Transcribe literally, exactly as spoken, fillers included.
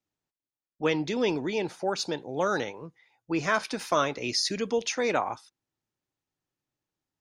When doing reinforcement learning, we have to find a suitable trade-off